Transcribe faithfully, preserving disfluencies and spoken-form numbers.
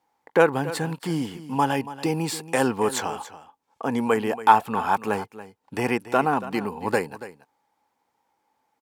Doctor भन्छन् कि मलाई टेनिस एल्बो छ अनि मैले आफ्नो हातलाई धेरै तनाव दिनु हुँदैन।